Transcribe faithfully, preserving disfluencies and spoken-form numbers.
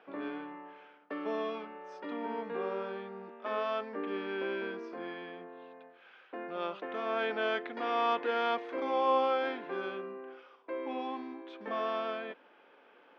verfolgst du mein Angesicht, nach deiner Gnade erfreuen und mein